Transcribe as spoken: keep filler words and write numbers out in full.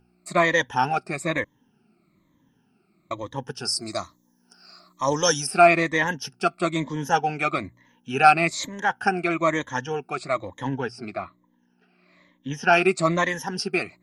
이스라엘의 방어태세를 하고 덧붙였습니다. 아울러 이스라엘에 대한 직접적인 군사공격은 이란에 심각한 결과를 가져올 것이라고 경고했습니다. 이스라엘이 전날인 삼십 일